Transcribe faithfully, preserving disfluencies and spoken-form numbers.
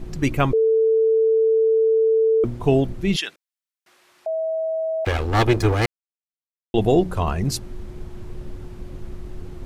to become called vision. They're loving to of all kinds